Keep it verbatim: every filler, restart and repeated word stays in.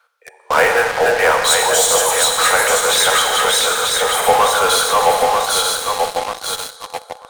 Meinen Augen